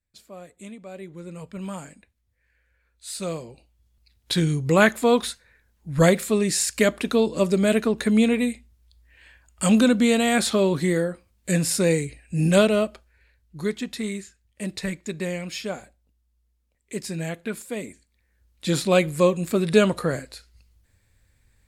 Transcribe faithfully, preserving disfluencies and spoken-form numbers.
satisfy anybody with an open mind. So, to black folks rightfully skeptical of the medical community, I'm going to be an asshole here and say, nut up, grit your teeth, and take the damn shot. It's an act of faith, just like voting for the Democrats.